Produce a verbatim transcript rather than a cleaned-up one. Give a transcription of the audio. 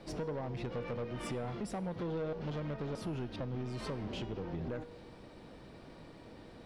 Spodobała mi się ta tradycja i samo to, że możemy też służyć Panu Jezusowi przy grobie.